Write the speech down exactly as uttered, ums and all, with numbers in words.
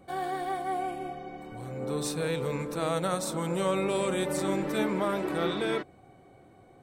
Quando sei lontana sogno all'orizzonte manca le